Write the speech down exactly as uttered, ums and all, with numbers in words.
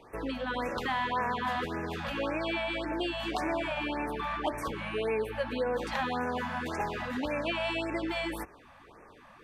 me like that. Give me a taste, a taste of your touch. I made a mistake.